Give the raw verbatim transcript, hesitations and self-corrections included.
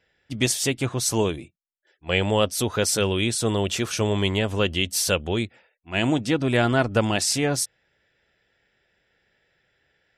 и без всяких условий. Моему отцу Хосе Луису, научившему меня владеть собой, моему деду Леонардо Масиас,